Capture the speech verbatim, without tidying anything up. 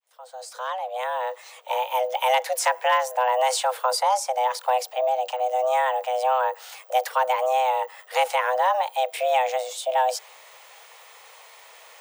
France australe, eh bien, euh, elle, elle a toute sa place dans la nation française. C'est d'ailleurs ce qu'ont exprimé les Calédoniens à l'occasion euh, des trois derniers euh, référendums. Et puis, euh, je suis là aussi